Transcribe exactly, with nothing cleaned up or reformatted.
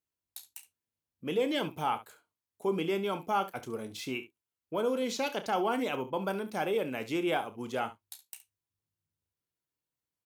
Millennium Park ko Millennium Park a turance wani wurin shaƙatawa ne a babban birnin tarayyar Najeriya Abuja.